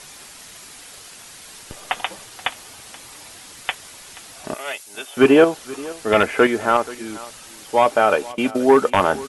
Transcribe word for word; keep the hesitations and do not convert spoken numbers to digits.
Alright, in this video, we're going to show you how to swap out a keyboard on a